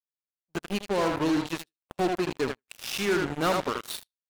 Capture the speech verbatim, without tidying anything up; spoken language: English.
the people are really just hoping their sheer numbers